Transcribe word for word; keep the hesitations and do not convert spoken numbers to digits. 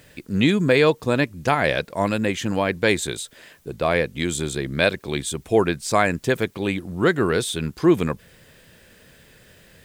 new Mayo Clinic diet on a nationwide basis. The diet uses a medically supported, scientifically rigorous, and proven approach